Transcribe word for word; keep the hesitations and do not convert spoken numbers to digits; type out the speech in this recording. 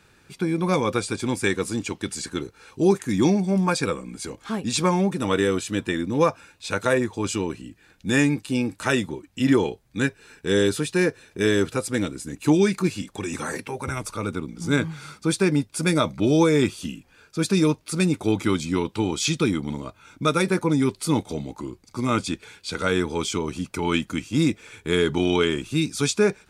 というのが私たちの生活に直結してくる大きくよんほん柱なんですよ、はい、一番大きな割合を占めているのは社会保障費、年金、介護、医療、ねえー、そして、えー、ふたつめがですね教育費、これ意外とお金が使われてるんですね、うん、そしてみっつめが防衛費、そしてよっつめに公共事業投資というものが、まあ大体このよっつの項目、すなわち社会保障費、教育費、えー、防衛費、そして